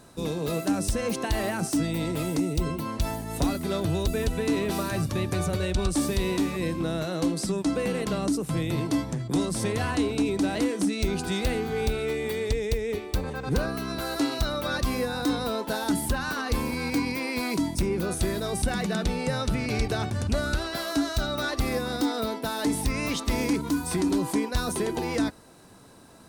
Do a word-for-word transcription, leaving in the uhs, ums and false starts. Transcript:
Toda sexta é assim. Falo que não vou beber, mas bem pensando em você. Não superei nosso fim, você ainda existe em mim. Não adianta sair se você não sai da minha vida. Não adianta insistir se no final sempre acaba.